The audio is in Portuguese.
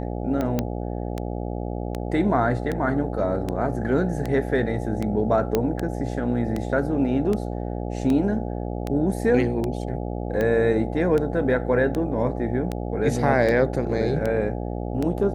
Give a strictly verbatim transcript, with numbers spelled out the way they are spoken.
Não. Tem mais, tem mais no caso. As grandes referências em bomba atômica se chamam Estados Unidos, China, Rússia, e, Rússia. É, e tem outra também, a Coreia do Norte, viu? Coreia Israel do Norte, também. É, muitas,